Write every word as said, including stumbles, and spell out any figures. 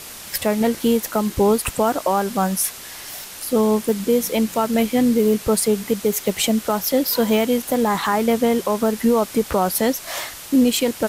external key is composed for all ones. So with this information we will proceed the description process. So here is the high level overview of the process. Initial